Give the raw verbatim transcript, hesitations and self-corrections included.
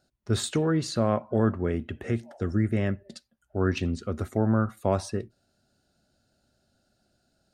The story saw Ordway depict the revamped origins of the former Fawcett.